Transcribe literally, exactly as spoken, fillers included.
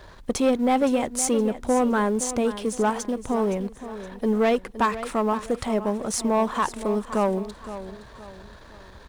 but he had never yet seen a poor man stake his last Napoleon and rake back from off the table a small hatful of gold.